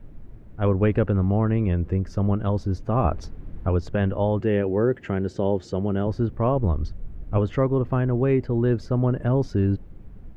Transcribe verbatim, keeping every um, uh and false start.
I would wake up in the morning and think someone else's thoughts. I would spend all day at work trying to solve someone else's problems. I would struggle to find a way to live someone else's